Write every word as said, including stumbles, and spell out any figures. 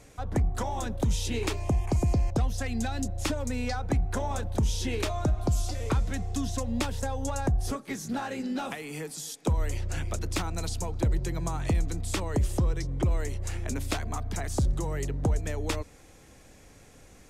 I've been going through shit. Don't say nothing to me, I've been going through shit. I've been through so much that what I took is not enough. Hey, here's a story about the time that I smoked everything in my inventory for the glory, and the fact my past is gory. The boy made world